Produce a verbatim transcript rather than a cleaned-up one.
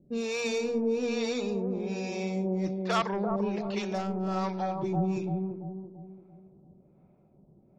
تروي الكلاب به